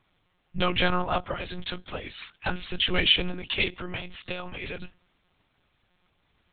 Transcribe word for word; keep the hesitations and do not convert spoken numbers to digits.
No general uprising took place, and the situation in the Cape remained stalemated.